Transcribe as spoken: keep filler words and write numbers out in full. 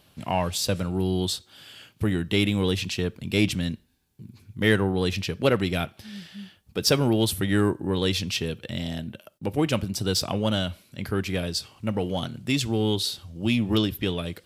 our seven rules for your dating relationship, engagement, marital relationship, whatever you got. Mm-hmm. But seven rules for your relationship. And before we jump into this, I want to encourage you guys. Number one, these rules we really feel like